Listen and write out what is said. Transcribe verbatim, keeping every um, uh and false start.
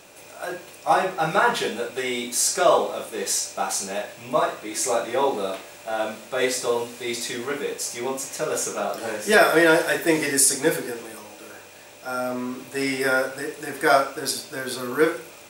I imagine that the skull of this bassinet might be slightly older, um, based on these two rivets. Do you want to tell us about those? Yeah, I mean, I, I think it is significantly older. Um, the, uh, they, they've got there's there's a rivet.